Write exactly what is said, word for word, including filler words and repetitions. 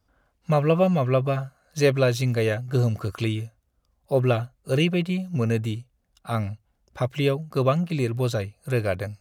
माब्लाबा-माब्लाबा जेब्ला जिंगाया गोहोम खोख्लैयो, अब्ला ओरैबायदि मोनो दि आं फाफ्लियाव गोबां गिलिर बजाय रोगादों।